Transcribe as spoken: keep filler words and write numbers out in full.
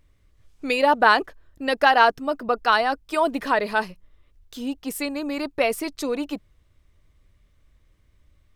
ਮੇਰਾ ਬੈਂਕ ਨਕਾਰਾਤਮਕ ਬਕਾਇਆ ਕਿਉਂ ਦਿਖਾ ਰਿਹਾ ਹੈ? ਕੀ ਕਿਸੇ ਨੇ ਮੇਰੇ ਪੈਸੇ ਚੋਰੀ ਕੀਤੇ?